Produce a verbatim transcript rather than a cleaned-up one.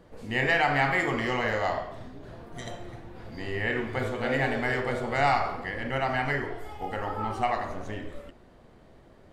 Ni él era mi amigo, ni yo lo llevaba. Ni él un peso tenía, ni medio peso me daba, porque él no era mi amigo, porque no, no usaba calzoncillos.